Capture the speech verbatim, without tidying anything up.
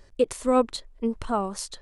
It throbbed and passed.